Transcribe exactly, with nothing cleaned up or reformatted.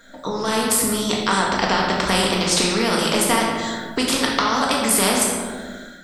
lights me up about the play industry really is that we can all exist